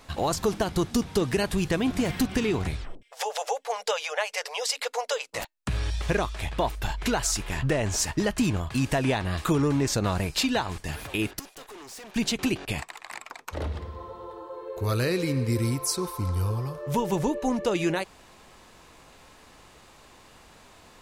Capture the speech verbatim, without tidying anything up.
Ho ascoltato tutto gratuitamente a tutte le ore. w w w punto united music punto i t. Rock, pop, classica, dance, latino, italiana, colonne sonore, chill out e tutto con un semplice click. Qual è l'indirizzo, figliolo? w w w punto united